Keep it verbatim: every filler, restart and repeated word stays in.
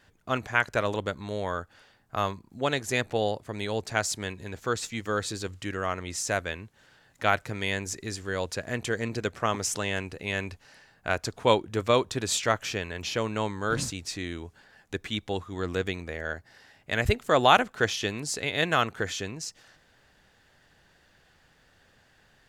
unpack that a little bit more. Um, one example from the Old Testament, in the first few verses of Deuteronomy seven, God commands Israel to enter into the promised land and uh, to, quote, devote to destruction and show no mercy to the people who were living there. And I think for a lot of Christians and non-Christians,